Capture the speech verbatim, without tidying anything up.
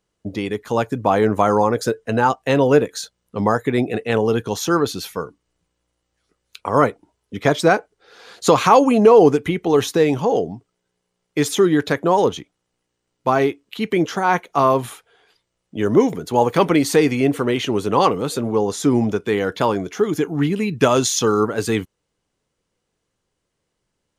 data collected by Environics Anal- Analytics, a marketing and analytical services firm. All right, you catch that? So how we know that people are staying home is through your technology, by keeping track of your movements. While the companies say the information was anonymous and will assume that they are telling the truth, it really does serve as a